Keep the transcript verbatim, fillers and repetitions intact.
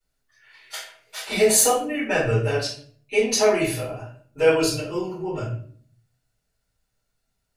He had suddenly remembered that in Tarifa there was an old woman.